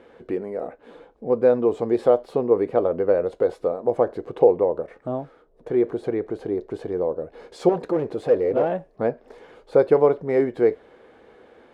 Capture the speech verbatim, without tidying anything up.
utbildningar. Och den då som vi satt, som då vi kallade världens bästa, var faktiskt på tolv dagar. Ja. tre plus tre plus tre plus tre dagar. Sånt går inte att sälja idag. Nej. Nej. Så att jag har varit med och utvecklat